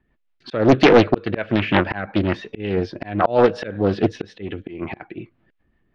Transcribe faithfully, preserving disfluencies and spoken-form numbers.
So I looked at like what the definition of happiness is, and all it said was it's the state of being happy.